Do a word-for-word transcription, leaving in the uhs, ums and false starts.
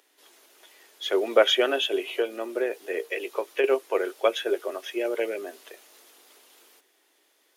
Según versiones eligió el nombre de "helicóptero" por el cual se le conocía brevemente.